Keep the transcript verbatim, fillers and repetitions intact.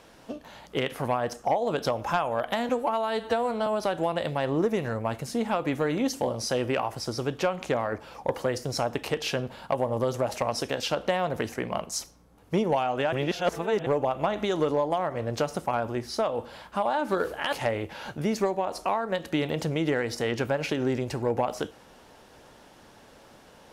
It provides all of its own power, and while I don't know as I'd want it in my living room, I can see how it'd be very useful in, say, the offices of a junkyard, or placed inside the kitchen of one of those restaurants that get shut down every three months. Meanwhile, the idea of a robot might be a little alarming, and justifiably so. However, okay, these robots are meant to be an intermediary stage, eventually leading to robots that